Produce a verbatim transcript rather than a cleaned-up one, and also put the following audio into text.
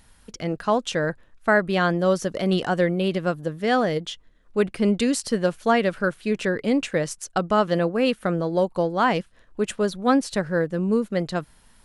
and culture, far beyond those of any other native of the village, would conduce to the flight of her future interests above and away from the local life, which was once to her the movement of